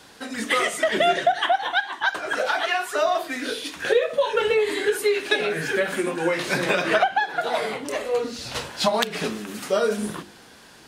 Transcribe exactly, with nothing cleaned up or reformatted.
He's not sitting there. I said, I can't solve these. Who put balloons in the suitcase? It's definitely not the way to say it. Chaikin.